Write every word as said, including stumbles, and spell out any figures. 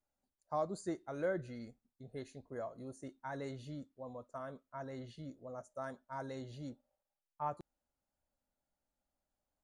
How to say allergy in Haitian Creole? You will say allergie one more time, allergie one last time, allergie. How to